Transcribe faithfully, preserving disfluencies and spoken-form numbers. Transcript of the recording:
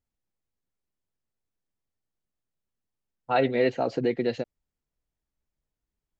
भाई मेरे हिसाब से देखे जैसे